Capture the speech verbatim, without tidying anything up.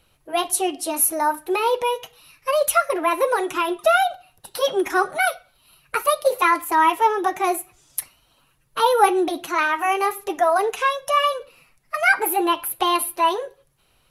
Richard just loved my book, and he took it with him on countdown to keep him company. I think he felt sorry for him because I wouldn't be clever enough to go on countdown, and that was the next best thing.